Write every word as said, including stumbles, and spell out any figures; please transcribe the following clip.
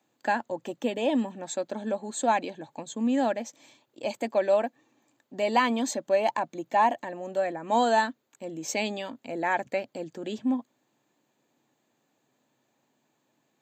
o qué queremos nosotros los usuarios, los consumidores. Este color del año se puede aplicar al mundo de la moda, el diseño, el arte, el turismo.